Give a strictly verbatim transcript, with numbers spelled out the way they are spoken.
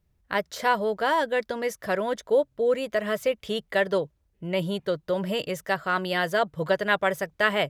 अच्छा होगा अगर तुम इस खरोंच को पूरी तरह से ठीक कर दो, नहीं तो तुम्हें इसका खामियाजा भुगतना पड़ सकता है।